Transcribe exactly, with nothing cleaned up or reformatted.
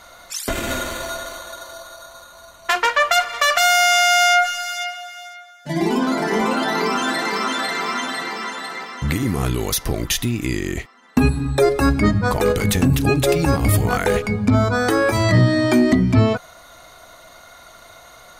GEMAlos punkt de. Kompetent und GEMA-frei.